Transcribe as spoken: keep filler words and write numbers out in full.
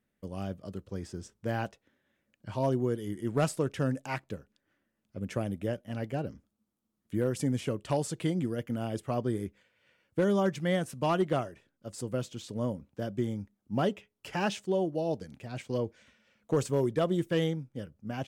Live, other places. That Hollywood, a, a wrestler turned actor I've been trying to get, and I got him. If you've ever seen the show Tulsa King, you recognize probably a very large man. It's the bodyguard of Sylvester Stallone, that being Mike Cashflow Walden. Cashflow, of course, of O E W fame. He had a match